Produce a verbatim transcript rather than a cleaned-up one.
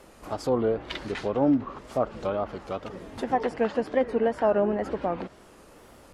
Fasole de porumb, foarte tare afectată. Ce faceți? Creșteți prețurile sau rămâneți cu pagubă?